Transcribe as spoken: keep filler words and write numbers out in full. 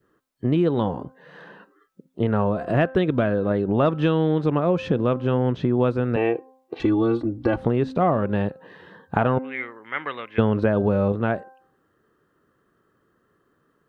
Nia Long. You know, I had to think about it. Like, Love Jones, I'm like, oh shit, Love Jones, she wasn't that. She was definitely a star in that. I don't really remember Love Jones that well. It's not